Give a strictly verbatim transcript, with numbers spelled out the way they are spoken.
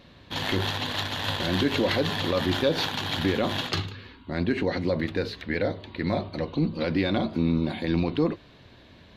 شوف ما عندوش واحد لافيتاس كبيره، ما عندوش واحد لافيتاس كبيره كيما راكم. غادي انا نحي الموتور